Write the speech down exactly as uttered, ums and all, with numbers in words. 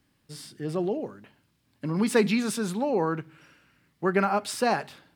is a Lord. And when we say Jesus is Lord, we're going to upset